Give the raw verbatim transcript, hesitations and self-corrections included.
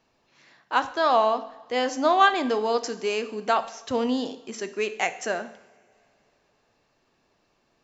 After all, there is no one in the world today who doubts Tony is a great actor